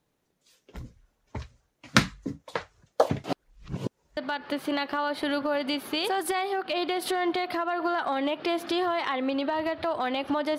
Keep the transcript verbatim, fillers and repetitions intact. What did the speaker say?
পারতেছি না, খাওয়া শুরু করে দিচ্ছি। তো যাই হোক, এই রেস্টুরেন্টের খাবারগুলো অনেক টেস্টি হয় আর মিনি বার্গারটাও অনেক মজা